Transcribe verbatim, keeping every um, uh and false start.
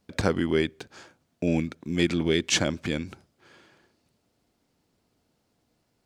Heavyweight und Middleweight Champion.